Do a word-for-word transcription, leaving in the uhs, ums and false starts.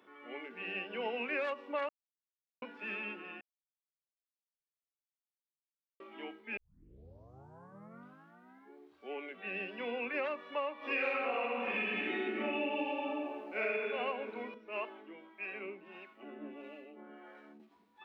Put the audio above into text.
Un vinho lias mauti Un vinho lias mauti